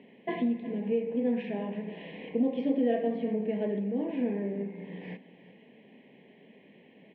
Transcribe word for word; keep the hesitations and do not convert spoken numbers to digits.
La fille qui m'avait prise en charge. Et moi qui sortais de la pension Opéra de Limoges, euh,